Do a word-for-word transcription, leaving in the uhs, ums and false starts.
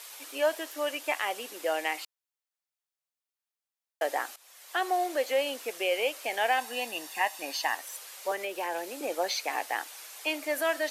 زیاد طوری که علی بیدار نشه دادم. اما اون به جای اینکه بره کنارم روی نیمکت نشست. با نگرانی نگاش کردم. انتظار داشت